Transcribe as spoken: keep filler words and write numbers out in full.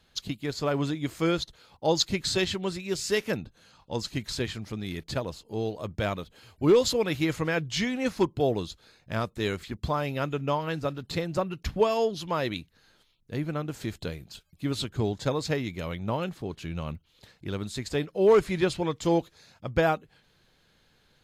Kick yesterday. Was it your first Auskick session? Was it your second Auskick session from the year? Tell us all about it. We also want to hear from our junior footballers out there. If you're playing under nines, under tens, under twelves maybe, even under fifteens, give us a call. Tell us how you're going, nine four two nine, one one one six. Or if you just want to talk about